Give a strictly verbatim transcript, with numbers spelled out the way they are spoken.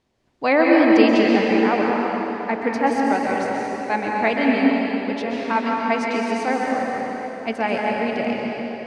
Why are we in danger every hour? I protest, brothers, by my pride in you, which I have in Christ Jesus our Lord. I die every day.